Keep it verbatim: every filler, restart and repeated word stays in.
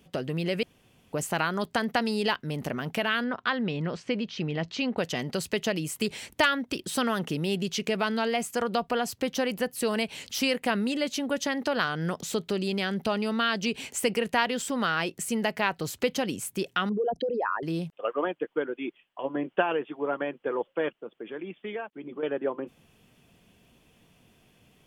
al duemilaventi saranno ottantamila, mentre mancheranno almeno sedicimilacinquecento specialisti. Tanti sono anche i medici che vanno all'estero dopo la specializzazione, circa millecinquecento l'anno, sottolinea Antonio Maggi, segretario SUMAI, sindacato specialisti ambulatoriali. L'argomento è quello di aumentare sicuramente l'offerta specialistica, quindi quella di aumentare